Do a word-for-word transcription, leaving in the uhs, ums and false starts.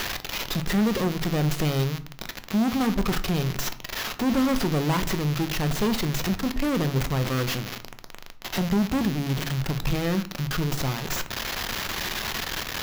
So I turned it over to them saying, "Read my Book of Kings. Read also the Latin and Greek translations and compare them with my version." And they did read and compare and criticize.